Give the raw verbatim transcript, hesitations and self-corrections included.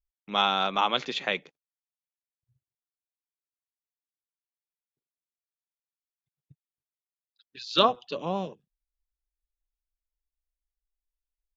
ما ما عملتش حاجة. بالظبط اه.